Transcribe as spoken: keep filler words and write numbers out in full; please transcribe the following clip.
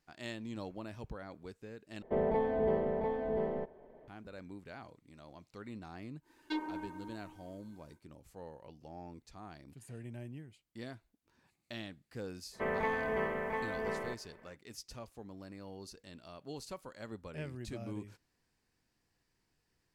and, you know, want to help her out with it. And time that I moved out, you know, I'm thirty-nine. I've been living at home, like, you know, for a long time. For thirty-nine years. Yeah. And because, uh, you know, let's face it, like, it's tough for millennials and, uh, well, it's tough for everybody, everybody. to move.